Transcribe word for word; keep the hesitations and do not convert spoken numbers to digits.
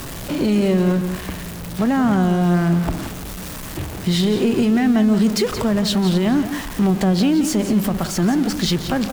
Et euh, voilà. Euh, j'ai, et même ma nourriture, quoi, elle a changé. Hein. Mon tagine, c'est une fois par semaine parce que j'ai pas le